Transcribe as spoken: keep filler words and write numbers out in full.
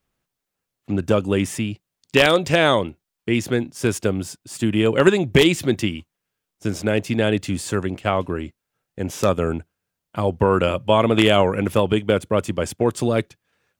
from the Doug Lacey Downtown Basement Systems Studio. Everything basement-y since nineteen ninety-two, serving Calgary and Southern Alberta. Bottom of the hour, N F L Big Bets brought to you by Sports Select.